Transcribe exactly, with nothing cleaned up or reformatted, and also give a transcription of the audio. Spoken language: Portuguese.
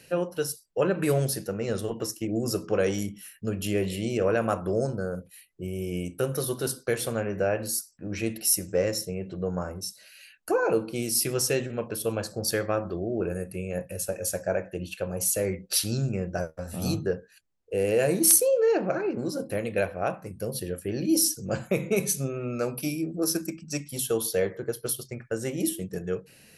outras. Olha a Beyoncé também, as roupas que usa por aí no dia a dia. Olha a Madonna e tantas outras personalidades, o jeito que se vestem e tudo mais. Claro que se você é de uma pessoa mais conservadora, né, tem essa, essa característica mais certinha da Ah, vida, é, aí sim, né, vai, usa terno e gravata, então seja feliz, mas não que você tem que dizer que isso é o certo, que as pessoas têm que fazer isso, entendeu?